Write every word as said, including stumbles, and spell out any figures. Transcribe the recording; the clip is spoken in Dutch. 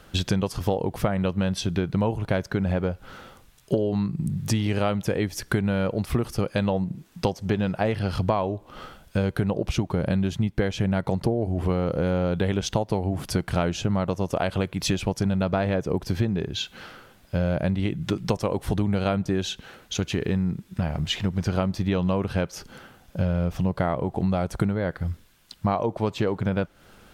is het in dat geval ook fijn dat mensen de, de mogelijkheid kunnen hebben om die ruimte even te kunnen ontvluchten en dan dat binnen een eigen gebouw uh, kunnen opzoeken. En dus niet per se naar kantoor hoeven, uh, de hele stad door hoeft te kruisen, maar dat dat eigenlijk iets is wat in de nabijheid ook te vinden is. Uh, en die, d- dat er ook voldoende ruimte is, zodat je in, nou ja, misschien ook met de ruimte die je al nodig hebt, uh, van elkaar ook om daar te kunnen werken. Maar ook wat je ook inderdaad